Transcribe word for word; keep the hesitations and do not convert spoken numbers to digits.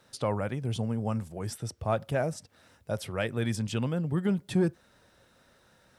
Already, there's only one voice this podcast. That's right, ladies and gentlemen. We're going to